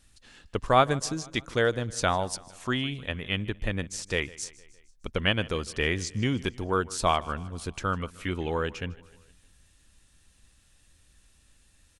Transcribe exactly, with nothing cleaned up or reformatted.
The provinces declare themselves free and independent states, but the men of those days knew that the word sovereign was a term of feudal origin.